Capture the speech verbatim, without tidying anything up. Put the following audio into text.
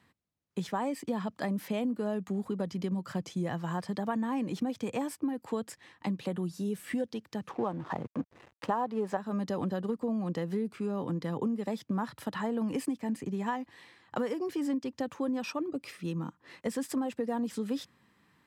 Ich weiß, ihr habt ein Fangirl-Buch über die Demokratie erwartet, aber nein, ich möchte erst mal kurz ein Plädoyer für Diktaturen halten. Klar, die Sache mit der Unterdrückung und der Willkür und der ungerechten Machtverteilung ist nicht ganz ideal, aber irgendwie sind Diktaturen ja schon bequemer. Es ist zum Beispiel gar nicht so wichtig,